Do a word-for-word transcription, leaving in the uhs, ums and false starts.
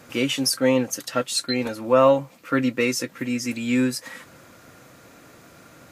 navigation screen. It's a touch screen as well. Pretty basic, pretty easy to use.